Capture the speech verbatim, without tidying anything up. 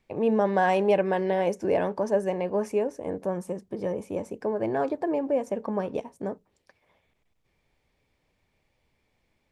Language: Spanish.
Mi mamá y mi hermana estudiaron cosas de negocios, entonces pues yo decía así como de, no, yo también voy a ser como ellas, ¿no?